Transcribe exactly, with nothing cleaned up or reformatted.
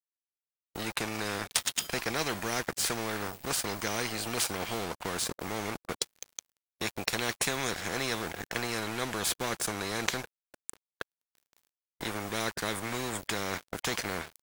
You can uh, take another bracket similar to this little guy. He's missing a hole, of course, at the moment, but you can connect him at any of it, any of a number of spots on the engine. Even back, I've moved, uh, I've taken a